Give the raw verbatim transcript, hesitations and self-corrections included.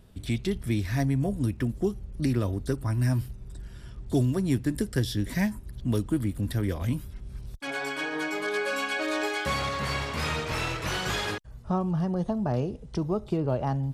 chỉ trích vì hai mươi mốt người Trung Quốc đi lậu tới Quảng Nam. Cùng với nhiều tin tức thời sự khác, mời quý vị cùng theo dõi. Hôm hai mươi tháng bảy, Trung Quốc kêu gọi Anh